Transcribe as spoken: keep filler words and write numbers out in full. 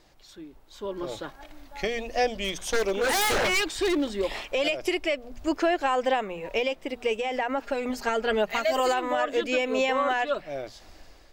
Suyu, su olmazsa. Köyün en büyük sorunu En büyük suyumuz yok. Elektrikle evet. bu köy kaldıramıyor. Elektrikle geldi ama köyümüz kaldıramıyor. Fakir olan var, ödeyemeyen var. Evet.